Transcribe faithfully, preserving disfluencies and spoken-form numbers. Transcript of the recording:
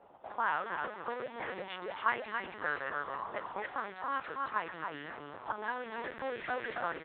cloud, high, high, that sometimes offers high, high, allowing you to fully focus on